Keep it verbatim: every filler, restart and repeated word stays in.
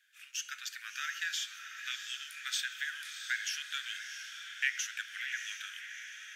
Τους καταστηματάρχες να μπορούν να σερβίρουν περισσότερο έξω και πολύ λιγότερο.